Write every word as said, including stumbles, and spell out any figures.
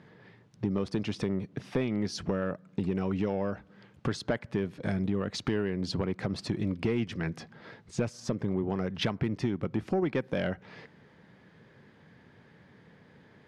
the most interesting things were, you know, your perspective and your experience when it comes to engagement. So that's something we want to jump into. But before we get there,